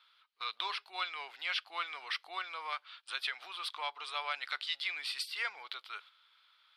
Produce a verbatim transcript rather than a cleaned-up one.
дошкольного, внешкольного, школьного, затем вузовского образования, как единой системы, вот это